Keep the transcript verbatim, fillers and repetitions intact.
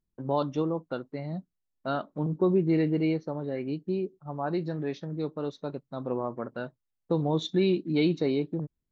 बहुत जो लोग करते हैं अ, उनको भी धीरे धीरे ये समझ आएगी कि हमारी जनरेशन के ऊपर उसका कितना प्रभाव पड़ता है। तो मोस्टली यही चाहिए कि